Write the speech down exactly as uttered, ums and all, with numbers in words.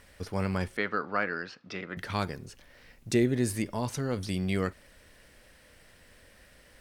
with one of my favorite writers, David Coggins. David is the author of the New York